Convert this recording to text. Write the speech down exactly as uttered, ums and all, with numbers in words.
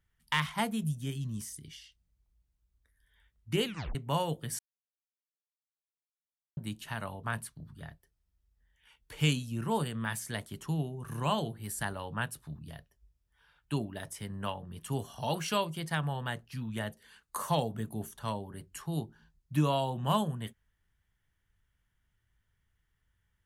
احد دیگه ای نیستش. دل باغ سعد کرامت بوید، پیرو مسلک تو راه سلامت پوید. دولت نام تو حاشا که تمامت جوید، کاب گفتار تو دامان